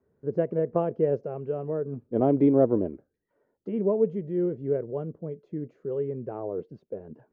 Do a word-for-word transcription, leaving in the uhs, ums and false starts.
The Tech Connect Podcast, I'm John Martin. And I'm Dean Reverman. Dean, what would you do if you had one point two trillion dollars to spend?